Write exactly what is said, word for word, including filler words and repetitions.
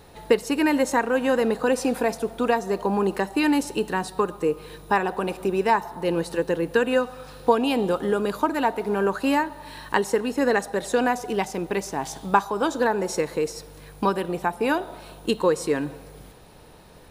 Persiguen el desarrollo de mejores infraestructuras de comunicaciones y transporte para la conectividad de nuestro territorio, poniendo lo mejor de la tecnología al servicio de las personas y las empresas, bajo dos grandes ejes: modernización y cohesión.